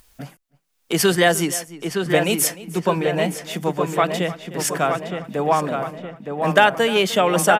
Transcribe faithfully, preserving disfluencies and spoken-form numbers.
Iisus le-a zis, veniți după mine și vă voi face pescari de oameni. Îndată ei și-au lăsat